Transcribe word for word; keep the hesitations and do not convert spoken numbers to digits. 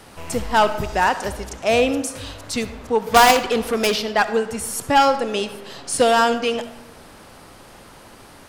to help with that, as it aims to provide information that will dispel the myth surrounding